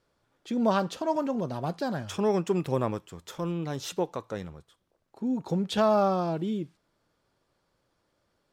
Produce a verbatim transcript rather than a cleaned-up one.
지금 뭐 한 천억 원 정도 남았잖아요. 천억 원 좀 더 남았죠. 천 한 십억 가까이 남았죠. 그 검찰이